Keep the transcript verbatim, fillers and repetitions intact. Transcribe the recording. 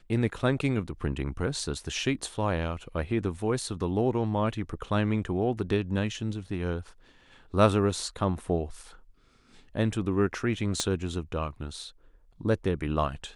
In the clanking of the printing press, as the sheets fly out, I hear the voice of the Lord Almighty proclaiming to all the dead nations of the earth, Lazarus, come forth, and to the retreating surges of darkness, let there be light.